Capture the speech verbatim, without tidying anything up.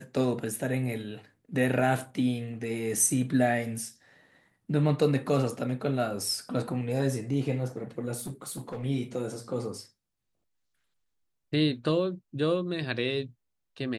todo, pues estar en el de rafting, de ziplines, de un montón de cosas, también con las, con las comunidades indígenas, para por la, su, su comida y todas esas cosas. Sí, todo, yo me dejaré que me